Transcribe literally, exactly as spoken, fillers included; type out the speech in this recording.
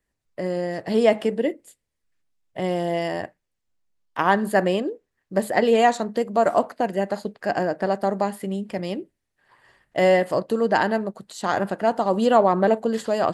آه، هي كبرت آه، عن زمان. بس قال لي هي عشان تكبر اكتر دي هتاخد ثلاث اربع سنين كمان. آه، فقلت له ده انا ما كنتش ع- انا فاكراها تعويره وعماله كل شويه